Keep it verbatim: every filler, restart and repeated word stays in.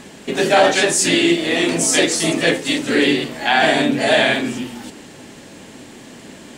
The Dutch at sea in sixteen fifty-three, and then